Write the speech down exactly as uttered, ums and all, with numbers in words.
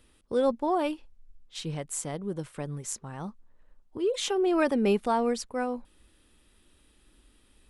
"Little boy," she had said with a friendly smile, "will you show me where the Mayflowers grow?"